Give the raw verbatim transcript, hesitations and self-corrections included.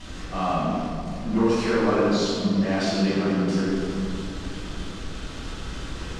Um, North Carolina's massive eight hundred